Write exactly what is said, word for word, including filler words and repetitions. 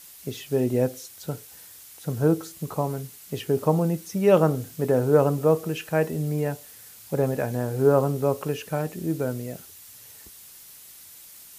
Ich will jetzt zu, zum Höchsten kommen. Ich will kommunizieren mit der höheren Wirklichkeit in mir oder mit einer höheren Wirklichkeit über mir.